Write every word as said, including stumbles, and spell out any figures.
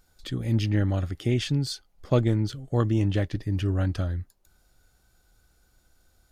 to engineer modifications, plugins, or be injected into runtime.